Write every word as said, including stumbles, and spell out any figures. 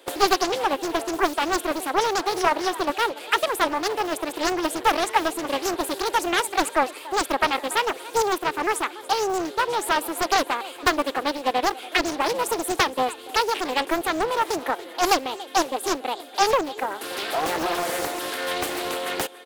Desde que en mil novecientos cincuenta nuestro bisabuelo Emeterio abrió este local, hacemos al momento nuestros triángulos y torres con los ingredientes secretos más frescos, nuestro pan artesano y nuestra famosa e inimitable salsa secreta, dando de comer y de beber a bilbaínos y visitantes. Calle General Concha número cinco, el M, el de siempre, el único.